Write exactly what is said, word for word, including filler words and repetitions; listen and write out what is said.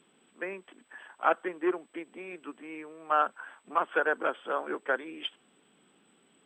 atender um pedido de uma, uma celebração eucarística.